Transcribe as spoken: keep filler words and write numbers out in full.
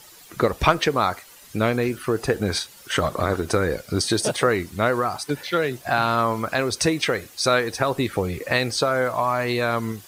got a puncture mark. No need for a tetanus shot, I have to tell you. It's just a tree, no rust. The tree. Um, and it was tea tree, so it's healthy for you. And so I um,